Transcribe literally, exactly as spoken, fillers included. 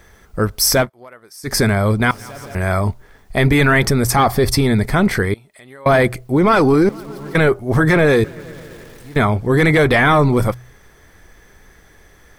or seven, whatever, six and oh, now seven and oh, and being ranked in the top fifteen in the country, and you're like, we might lose. We're gonna, we're gonna, you know, we're gonna go down with a